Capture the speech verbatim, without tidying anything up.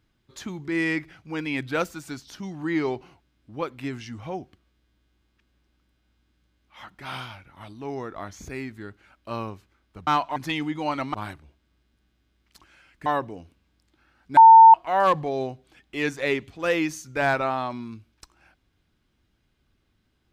too big, when the injustice is too real, what gives you hope? Our God, our Lord, our Savior of the Bible. Continue, we go on the Bible. Arble. Now, Arble is a place that um,